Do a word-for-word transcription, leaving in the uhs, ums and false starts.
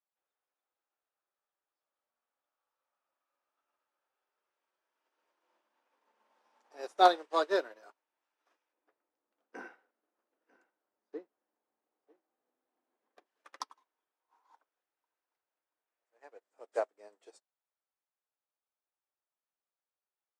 And it's not even plugged in right now. See? I have it hooked up again. Just